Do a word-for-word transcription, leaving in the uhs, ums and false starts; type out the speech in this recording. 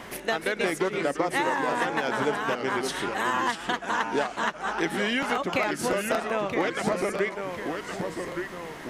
and then they go to the ambassador and has left the ministry. Yeah. If you use it okay, to buy, so when the person brings